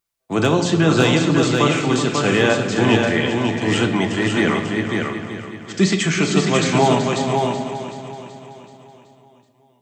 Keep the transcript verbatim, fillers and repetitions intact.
выдавал себя за якобы спасшегося царя Дмитрия, уже Дмитрия Первого. В тысяча шестьсот восьмом